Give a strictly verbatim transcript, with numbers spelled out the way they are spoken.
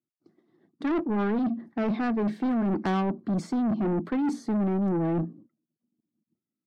Don't worry, I have a feeling I'll be seeing him pretty soon anyway.